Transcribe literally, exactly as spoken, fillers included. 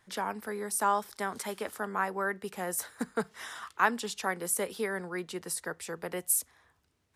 John for yourself. Don't take it from my word, because I'm just trying to sit here and read you the scripture, but it's